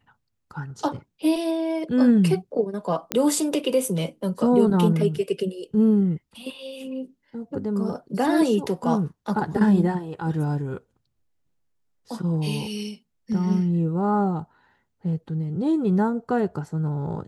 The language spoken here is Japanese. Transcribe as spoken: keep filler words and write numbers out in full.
感じあ、で。へえ、うあ、結ん。構なんか良心的ですね。なんかそう料金体なん系的に。うん。へえ、なんかでも、なんか最初、段位とか、うん。あ、あ、うん。大大あるある。あ、そう。へえ、うんう段ん。位は、えっとね、年に何回かその